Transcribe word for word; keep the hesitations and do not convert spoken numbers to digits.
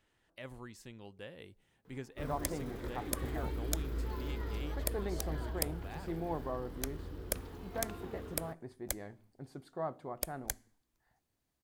every single day, because every single day you're going to be engaged. Click the links on screen to see more of our reviews. And don't forget to like this video and subscribe to our channel.